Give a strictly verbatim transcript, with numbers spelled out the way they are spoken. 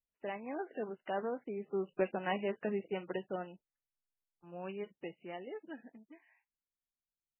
extraños, rebuscados y sus personajes casi siempre son muy especiales.